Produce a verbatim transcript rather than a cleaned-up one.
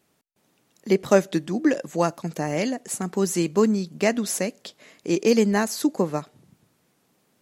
L'épreuve de double voit quant à elle s'imposer Boni Gadusek et Helena Suková.